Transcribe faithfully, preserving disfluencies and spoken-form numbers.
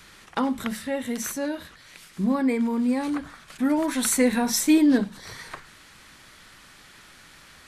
Entre frères et sœurs, moine et moniale plonge ses racines